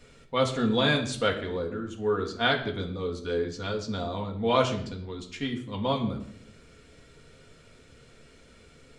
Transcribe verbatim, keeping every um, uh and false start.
Western land speculators were as active in those days as now, and Washington was chief among them.